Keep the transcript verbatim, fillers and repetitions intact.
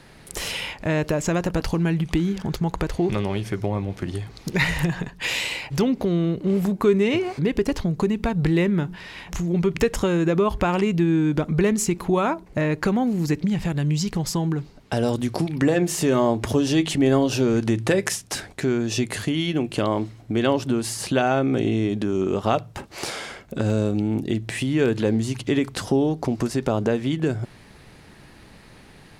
Euh, ça va, t'as pas trop le mal du pays, on te manque pas trop? Non, non, il fait bon à Montpellier. Donc on, on vous connaît, mais peut-être on connaît pas Blême. On peut peut-être d'abord parler de ben, Blême, c'est quoi? euh, Comment vous vous êtes mis à faire de la musique ensemble? Alors du coup, Blême, c'est un projet qui mélange des textes que j'écris, donc il y a un mélange de slam et de rap, euh, et puis euh, de la musique électro composée par David.